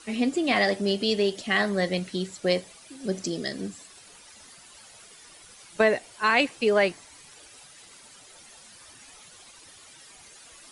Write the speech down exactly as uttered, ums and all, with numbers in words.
are hinting at it, like maybe they can live in peace with with demons. But I feel like